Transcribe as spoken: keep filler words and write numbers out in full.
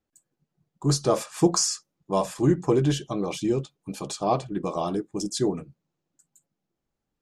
Gustav Fuchs war früh politisch engagiert und vertrat liberale Positionen.